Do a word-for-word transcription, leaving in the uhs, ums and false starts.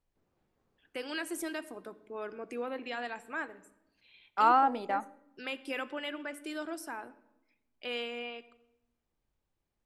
Tengo una sesión de fotos por motivo del Día de las Madres. Ah, Entonces, mira. me quiero poner un vestido rosado, eh,